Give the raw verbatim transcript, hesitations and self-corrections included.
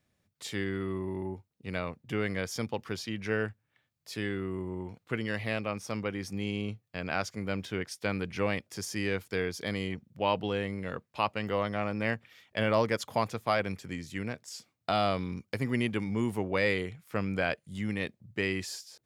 to, you know, doing a simple procedure, to putting your hand on somebody's knee and asking them to extend the joint to see if there's any wobbling or popping going on in there. And it all gets quantified into these units. Um, I think we need to move away from that unit-based